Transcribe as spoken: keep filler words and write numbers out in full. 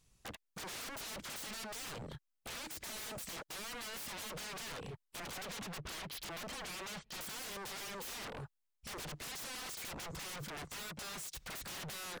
For contact Center nine, please experience the A M A cerebral way, an innovative approach to mental wellness designed around you, and a personalized treatment plan from a therapist, prescriber,